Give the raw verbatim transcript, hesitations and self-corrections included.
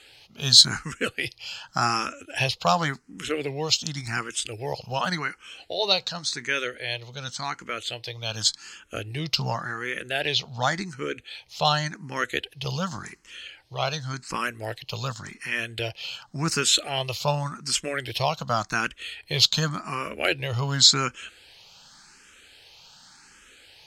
is really, uh, has probably some of the worst eating habits in the world. Well, anyway, all that comes together, and we're going to talk about something that is uh, new to our area, and that is Riding Hood Fine Market Delivery. Riding Hood Fine Market Delivery. And uh, with us on the phone this morning to talk about that is Kim uh, Widener, who is... Uh,